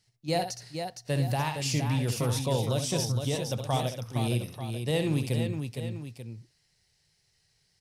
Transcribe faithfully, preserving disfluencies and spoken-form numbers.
yet, yet, then yet, that then should that be your first goal. Let's just let's get just the product get the created. Product. Then we can, then we can, then we can